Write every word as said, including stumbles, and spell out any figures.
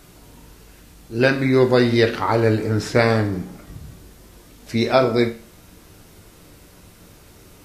لم يضيق على الإنسان في أرض